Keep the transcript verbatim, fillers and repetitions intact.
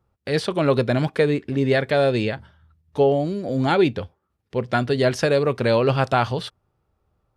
eso con lo que tenemos que lidiar cada día con un hábito. Por tanto, ya el cerebro creó los atajos